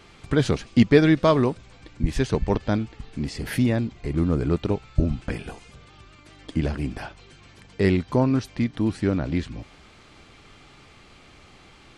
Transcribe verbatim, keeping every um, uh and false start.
presos. Y Pedro y Pablo ni se soportan ni se fían el uno del otro un pelo. Y la guinda: el constitucionalismo.